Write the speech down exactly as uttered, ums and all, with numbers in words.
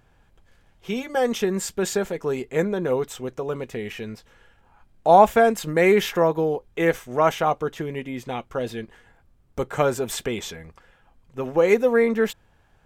He mentions specifically in the notes with the limitations, offense may struggle if rush opportunity is not present because of spacing. The way the Rangers